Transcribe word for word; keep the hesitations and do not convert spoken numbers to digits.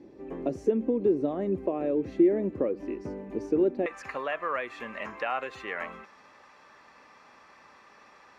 A simple design file sharing process facilitates collaboration and data sharing.